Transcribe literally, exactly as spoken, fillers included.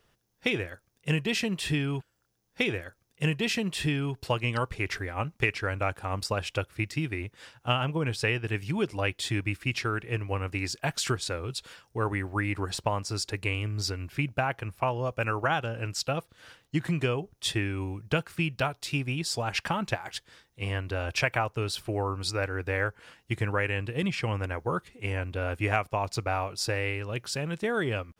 Hey there. In addition to, hey there. In addition to plugging our Patreon, patreon.com slash duckfeedtv, uh, I'm going to say that if you would like to be featured in one of these extra-sodes where we read responses to games and feedback and follow-up and errata and stuff, you can go to duckfeed.tv slash contact and uh, check out those forms that are there. You can write into any show on the network, and uh, if you have thoughts about, say, like Sanitarium,